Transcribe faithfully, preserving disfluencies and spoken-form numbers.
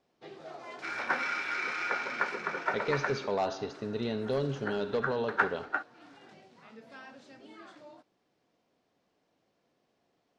Aquestes fal·làcies tindrien, doncs, una doble lectura.